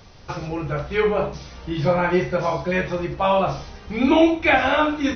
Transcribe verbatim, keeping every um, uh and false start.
Muro da Silva e jornalista Valcleto de Paula, nunca antes